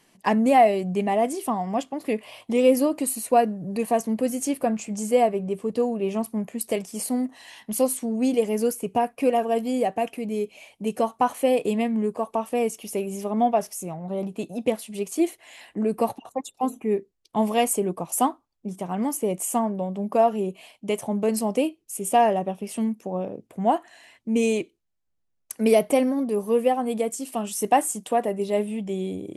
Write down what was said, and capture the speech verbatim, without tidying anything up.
amener à euh, des maladies. Enfin, moi, je pense que les réseaux, que ce soit de façon positive, comme tu le disais, avec des photos où les gens se montrent plus tels qu'ils sont, dans le sens où oui, les réseaux, c'est pas que la vraie vie, il n'y a pas que des, des corps parfaits, et même le corps parfait, est-ce que ça existe vraiment? Parce que c'est en réalité hyper subjectif. Le corps parfait, je pense que en vrai, c'est le corps sain. Littéralement, c'est être sain dans ton corps et d'être en bonne santé. C'est ça la perfection pour, euh, pour moi. Mais mais il y a tellement de revers négatifs. Enfin, je sais pas si toi, t'as déjà vu des,